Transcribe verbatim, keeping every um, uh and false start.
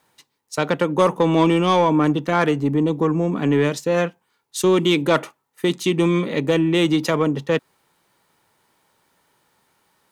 Sakata gorko mawninowo manditare jibinagol mum anniversaire soodi gato fecci ɗum e galleji capanɗe tati